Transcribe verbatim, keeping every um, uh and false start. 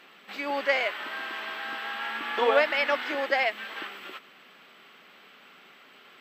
chiude, due meno chiude.